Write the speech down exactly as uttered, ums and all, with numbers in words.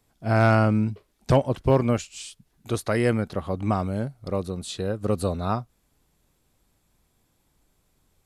Um, tą odporność dostajemy trochę od mamy, rodząc się, wrodzona.